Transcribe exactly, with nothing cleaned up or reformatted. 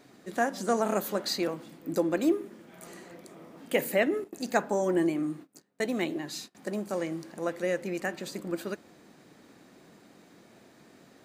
Necessitats de la reflexió. D'on venim, què fem i cap a on anem. Tenim eines, tenim talent. La creativitat, jo estic convençuda